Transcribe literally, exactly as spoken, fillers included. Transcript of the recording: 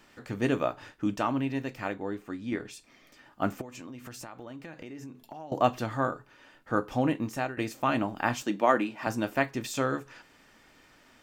Kvitova, who dominated the category for years. Unfortunately for Sabalenka, it isn't all up to her. Her opponent in Saturday's final, Ashley Barty, has an effective serve